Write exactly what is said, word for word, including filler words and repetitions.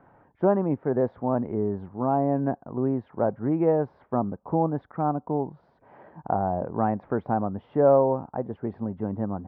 Joining me for this one is Ryan Luis Rodriguez from the Coolness Chronicles. Uh, Ryan's first time on the show. I just recently joined him on